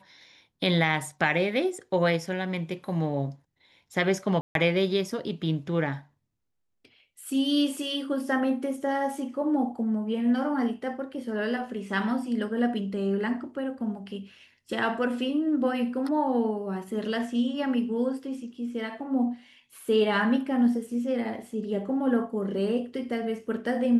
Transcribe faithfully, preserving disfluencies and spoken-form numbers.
en las paredes o es solamente como, sabes, como pared de yeso y pintura? Sí, sí, justamente está así como, como bien normalita porque solo la frizamos y luego la pinté de blanco, pero como que ya por fin voy como a hacerla así a mi gusto y si quisiera como cerámica, no sé si será, sería como lo correcto y tal vez puertas de